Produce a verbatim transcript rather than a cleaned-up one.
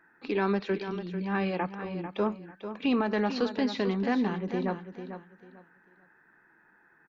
chilometro di linea era pronto prima della sospensione invernale dei lavori.